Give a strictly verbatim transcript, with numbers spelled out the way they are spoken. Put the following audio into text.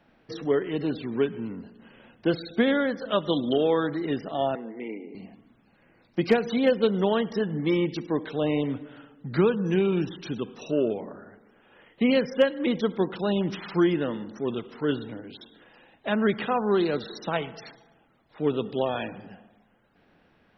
where it is written, "The Spirit of the Lord is on me, because He has anointed me to proclaim good news to the poor. He has sent me to proclaim freedom for the prisoners and recovery of sight for the blind,